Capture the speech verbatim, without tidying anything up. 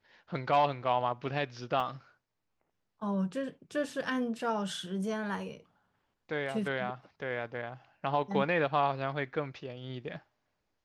很高很高吗？不太知道。哦，这这是按照时间来对呀，去分对呀，对呀，对呀。然后国内的话好像会更便宜一点。